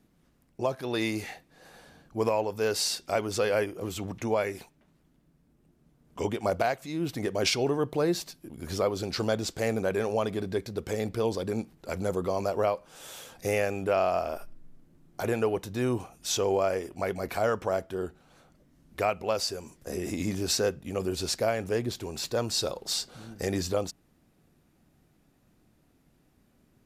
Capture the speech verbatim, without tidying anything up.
luckily, with all of this, I was, I, I was, do I go get my back fused and get my shoulder replaced? Because I was in tremendous pain and I didn't want to get addicted to pain pills. I didn't, I've never gone that route. And uh, I didn't know what to do. So I, my, my chiropractor, God bless him, he just said, you know, there's this guy in Vegas doing stem cells, mm-hmm. and he's done